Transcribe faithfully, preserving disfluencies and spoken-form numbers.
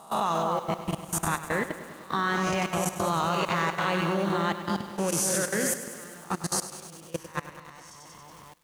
all inspired on Daniel's blog at I Will Not Eat Oysters.